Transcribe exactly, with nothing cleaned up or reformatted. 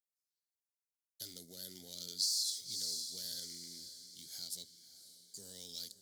And the when was, you know, when you have a girl like